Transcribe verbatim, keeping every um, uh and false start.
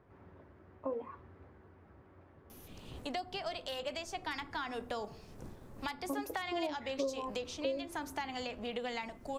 ഇതൊക്കെ ഒരു ഏകദേശ കണക്കാണ് കേട്ടോ. മറ്റ് സംസ്ഥാനങ്ങളെ അപേക്ഷിച്ച് ദക്ഷിണേന്ത്യൻ സംസ്ഥാനങ്ങളിലെ വീടുകളിലാണ്